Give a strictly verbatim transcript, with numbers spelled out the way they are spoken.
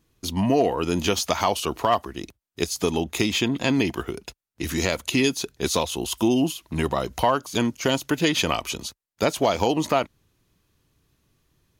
is more than just the house or property. It's the location and neighborhood. If you have kids, it's also schools, nearby parks, and transportation options. That's why Homes dot